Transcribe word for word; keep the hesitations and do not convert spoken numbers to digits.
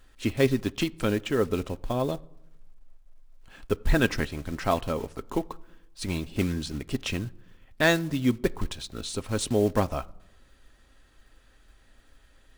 She hated the cheap furniture of the little parlour, the penetrating contralto of the cook, singing hymns in the kitchen, and the ubiquitousness of her small brother.